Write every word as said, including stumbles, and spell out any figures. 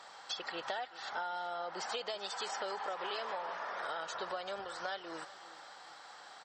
секретарь, быстрее донести свою проблему, чтобы о нем узнали.